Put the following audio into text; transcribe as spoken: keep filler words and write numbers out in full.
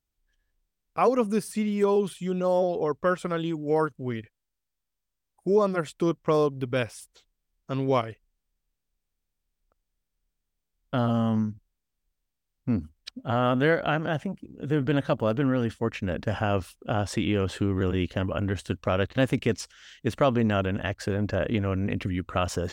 Out of the C D Os you know or personally worked with, who understood product the best and why? Um, hmm. uh, there, I'm, I think there have been a couple. I've been really fortunate to have uh, C E Os who really kind of understood product, and I think it's it's probably not an accident. Uh, you know, in an interview process,